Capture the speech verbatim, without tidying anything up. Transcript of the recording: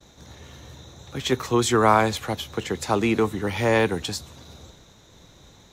I want you to close your eyes, perhaps put your talit over your head, or just